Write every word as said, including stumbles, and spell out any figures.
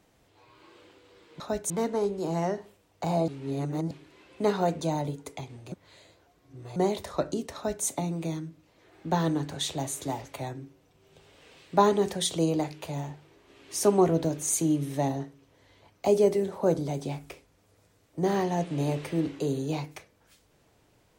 Hogy ne menj el, el menj, ne hagyjál itt engem, mert ha itt hagysz engem, bánatos lesz lelkem. Bánatos lélekkel, szomorodott szívvel, egyedül hogy legyek, nálad nélkül éljek.